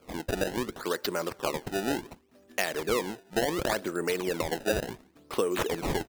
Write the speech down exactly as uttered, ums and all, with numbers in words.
and measure the correct amount of product you need. Add it in, then add the remaining amount of linen. Close and